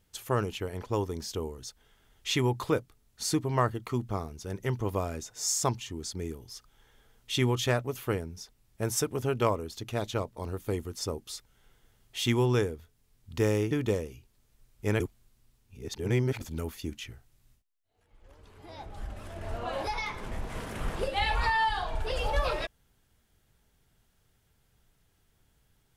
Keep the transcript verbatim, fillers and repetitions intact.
furniture and clothing stores. She will clip supermarket coupons and improvise sumptuous meals. She will chat with friends and sit with her daughters to catch up on her favorite soaps. She will live day to day in a with no future.